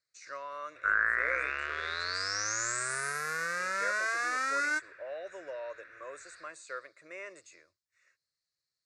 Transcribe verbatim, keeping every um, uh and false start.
Strong and very courageous. Be careful to do according to all the law that Moses my servant commanded you.